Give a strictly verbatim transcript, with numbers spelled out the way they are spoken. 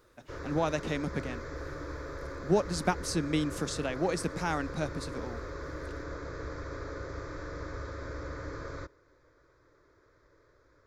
and why they came up again. What does baptism mean for us today? What is the power and purpose of it all?